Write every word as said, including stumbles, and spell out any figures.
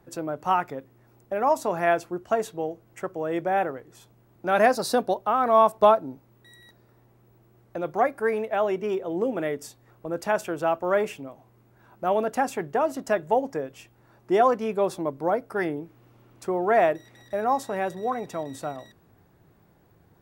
It's in my pocket, and it also has replaceable triple A batteries. Now it has a simple on-off button, and the bright green L E D illuminates when the tester is operational. Now when the tester does detect voltage, the L E D goes from a bright green to a red, and it also has warning tone sound.